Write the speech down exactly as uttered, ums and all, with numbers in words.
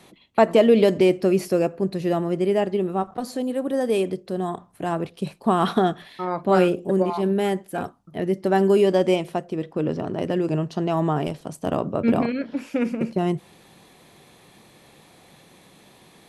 Infatti a lui gli ho detto, visto che appunto ci dovevamo vedere tardi, lui mi fa, posso venire pure da te? Io ho detto no, fra, perché qua No, qua non poi si può. undici e mezza, e ho detto vengo io da te, infatti per quello siamo andati da lui, che non ci andiamo mai a fare sta roba, però Mhm. effettivamente